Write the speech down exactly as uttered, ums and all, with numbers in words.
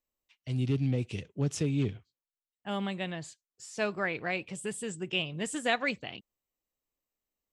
and you didn't make it. What say you? Oh my goodness. So great, right? Because this is the game. This is everything.